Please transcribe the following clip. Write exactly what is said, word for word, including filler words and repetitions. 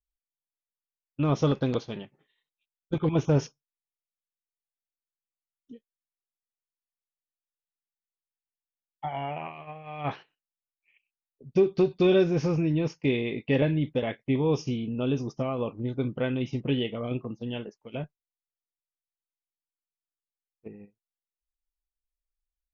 No, solo tengo sueño. ¿Tú cómo estás? Ah, ¿tú, tú, tú eres de esos niños que, que eran hiperactivos y no les gustaba dormir temprano y siempre llegaban con sueño a la escuela? Eh,